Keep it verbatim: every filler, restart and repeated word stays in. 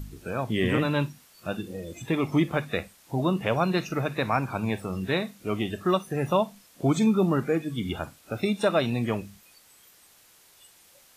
있어요. 예. 이전에는 주택을 구입할 때 혹은 대환대출을 할 때만 가능했었는데 여기 이제 플러스해서 보증금을 빼주기 위한, 그러니까 세입자가 있는 경우